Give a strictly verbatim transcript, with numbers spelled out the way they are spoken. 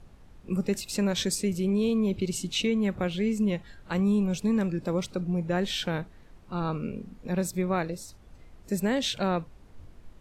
вот эти все наши соединения, пересечения по жизни, они нужны нам для того, чтобы мы дальше эм, развивались. Ты знаешь, э,